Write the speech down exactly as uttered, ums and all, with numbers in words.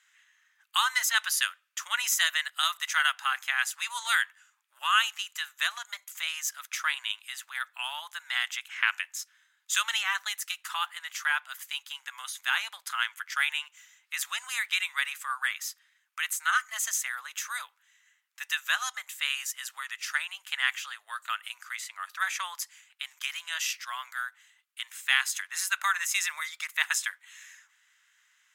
On this episode, twenty-seven of the TriDot Podcast, we will learn why the development phase of training is where all the magic happens. So many athletes get caught in the trap of thinking the most valuable time for training is when we are getting ready for a race, but it's not necessarily true. The development phase is where the training can actually work on increasing our thresholds and getting us stronger and faster. This is the part of the season where you get faster.